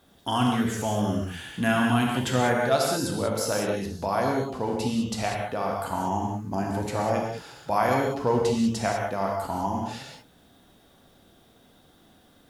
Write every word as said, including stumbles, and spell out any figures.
on your phone. Now, Mindful Tribe, Dustin's website is bioprotein tech dot com. Mindful Tribe, bioprotein tech dot com.